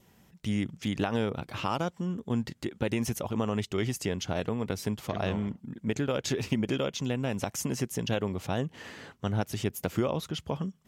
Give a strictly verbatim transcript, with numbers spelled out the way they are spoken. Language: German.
die wie lange haderten und die, bei denen es jetzt auch immer noch nicht durch ist, die Entscheidung. Und das sind vor genau. allem mitteldeutsche, die mitteldeutschen Länder. In Sachsen ist jetzt die Entscheidung gefallen. Man hat sich jetzt dafür ausgesprochen.